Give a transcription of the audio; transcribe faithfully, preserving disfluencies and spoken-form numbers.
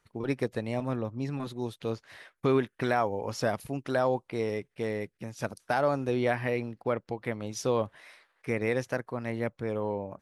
descubrí que teníamos los mismos gustos fue el clavo. O sea, fue un clavo que, que, que insertaron de viaje en mi cuerpo que me hizo querer estar con ella, pero